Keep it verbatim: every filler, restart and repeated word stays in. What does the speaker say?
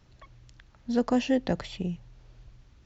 закажи такси